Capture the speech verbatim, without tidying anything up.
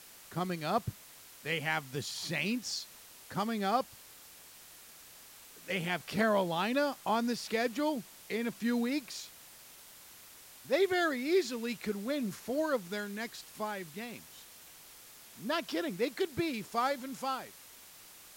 coming up. They have the Saints coming up. They have Carolina on the schedule in a few weeks. They very easily could win four of their next five games. Not kidding. They could be five and five.